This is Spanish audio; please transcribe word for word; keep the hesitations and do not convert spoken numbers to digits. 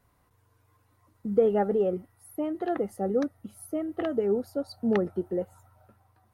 De Gabriel, Centro de Salud y Centro de Usos Múltiples.